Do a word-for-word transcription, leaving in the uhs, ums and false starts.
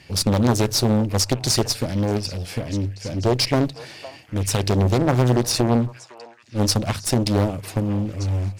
Auseinandersetzung, was gibt es jetzt für ein neues, also für ein, für ein Deutschland in der Zeit der Novemberrevolution neunzehnhundertachtzehn, die ja von äh,